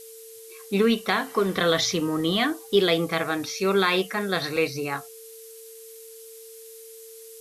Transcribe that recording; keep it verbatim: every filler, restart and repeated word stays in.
Lluità contra la simonia i la intervenció laica en l'Església.